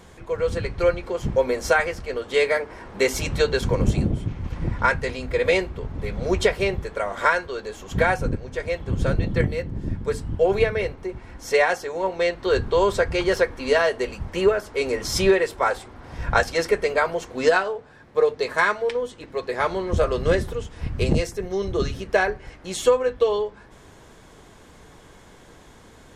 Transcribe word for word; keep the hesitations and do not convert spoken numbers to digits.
Correos electrónicos o mensajes que nos llegan de sitios desconocidos. Ante el incremento de mucha gente trabajando desde sus casas, de mucha gente usando internet, pues obviamente se hace un aumento de todas aquellas actividades delictivas en el ciberespacio. Así es que tengamos cuidado, protejámonos y protejámonos a los nuestros en este mundo digital y sobre todo